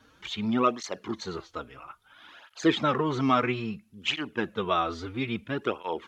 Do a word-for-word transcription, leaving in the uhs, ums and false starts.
Přiměla, aby se prudce zastavila. Slečna Rosemary Gilpettová z Willy Petterhof